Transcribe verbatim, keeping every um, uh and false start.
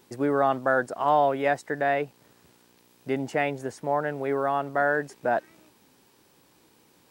We were on birds all yesterday. Didn't change this morning. We were on birds, but